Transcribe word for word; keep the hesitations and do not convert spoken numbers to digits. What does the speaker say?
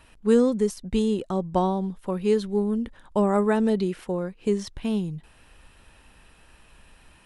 Will this be a balm for his wound or a remedy for his pain?